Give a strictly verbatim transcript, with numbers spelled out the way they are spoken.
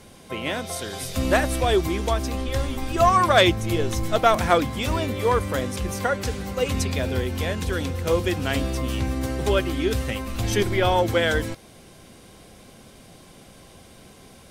the answers. That's why we want to hear your ideas about how you and your friends can start to play together again during COVID nineteen. What do you think? Should we all wear